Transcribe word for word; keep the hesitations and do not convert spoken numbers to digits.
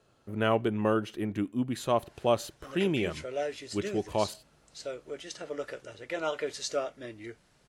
have now been merged into Ubisoft Plus Premium, which will cost... So we'll just have a look at that. Again, I'll go to Start Menu.